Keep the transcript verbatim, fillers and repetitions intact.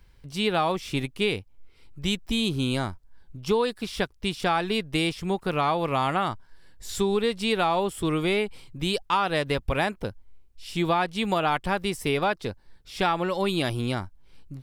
जी राव शिर्के दी धीऽ हियां, जो इक शक्तिशाली देशमुख राव राणा सूर्यजीराव सुर्वे दी हारै दे परैंत्त शिवाजी मराठा दी सेवा च शामल होइयां हियां।